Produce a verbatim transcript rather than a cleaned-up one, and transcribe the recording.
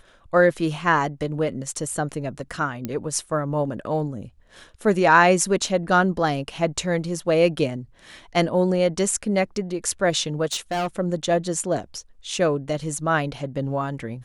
Or if he had been witness to something of the kind, it was for a moment only, for the eyes which had gone blank had turned his way again, and only a disconnected expression which fell from the judge's lips showed that his mind had been wandering.